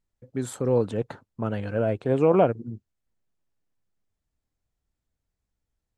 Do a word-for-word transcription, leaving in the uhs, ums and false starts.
Bir soru olacak bana göre. Belki de zorlar.